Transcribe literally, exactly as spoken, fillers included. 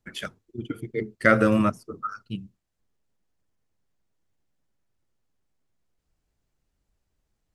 Faixa útil fica cada um na sua barraquinha.